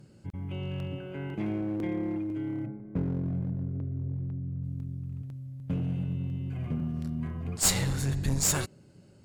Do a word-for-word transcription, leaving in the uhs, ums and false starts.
Se ho de pensar